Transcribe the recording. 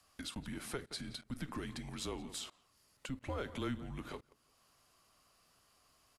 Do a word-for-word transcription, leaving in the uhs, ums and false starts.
This will be affected with the grading results. To apply a global lookup